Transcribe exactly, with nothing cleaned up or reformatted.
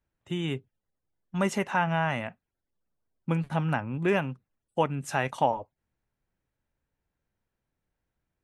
ที่ไม่ใช่ท่าง่ายอ่ะมึงทำหนังเรื่องคนชายขอบ